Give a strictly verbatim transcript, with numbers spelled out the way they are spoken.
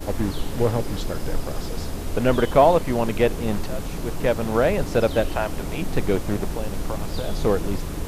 help you, we'll help you start that process. The number to call if you want to get in touch with Kevin Ray and set up that time to meet to go through the planning process, or at least